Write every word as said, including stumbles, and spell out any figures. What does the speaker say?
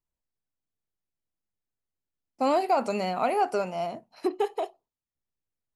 楽しかったね。ありがとうね。